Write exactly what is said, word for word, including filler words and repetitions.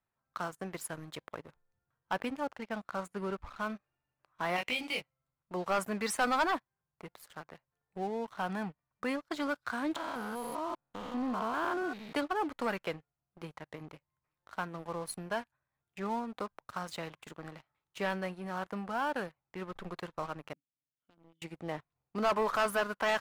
Қағаздың бір санын жеп қойды. Апенди алып келген қағазды көріп, хан: «Ай, апенди, бұл қағаздың бір саны ғана?» деп сұрады. «О, ханым, биылғы жылы қанша ден ғана бұты бар екен?» дейді апенди. Ханның қоросында жон топ қағаз жайылып жүрген эле. Жиандан кейін алардын баары бір бутун көтөрүп алган экен. Жигитине: «Мына бул қағаздарды таяк